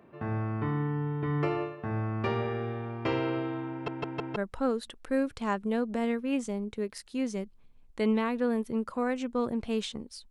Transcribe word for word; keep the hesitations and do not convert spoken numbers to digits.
Her post proved to have no better reason to excuse it than Magdalene's incorrigible impatience.